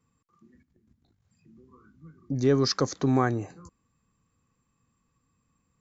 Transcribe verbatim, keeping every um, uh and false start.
девушка в тумане